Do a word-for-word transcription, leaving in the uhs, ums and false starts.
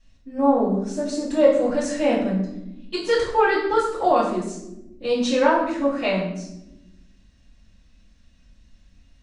No, something dreadful has happened. It's that horrid post office. And she wrung her hands.